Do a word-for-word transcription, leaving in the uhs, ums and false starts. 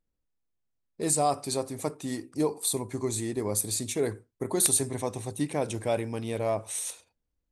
Esatto, esatto, infatti io sono più così, devo essere sincero, e per questo ho sempre fatto fatica a giocare in maniera